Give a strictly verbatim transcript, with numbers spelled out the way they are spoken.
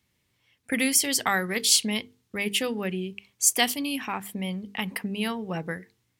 Producers are Rich Schmidt, Rachel Woody, Stephanie Hoffman, and Camille Weber.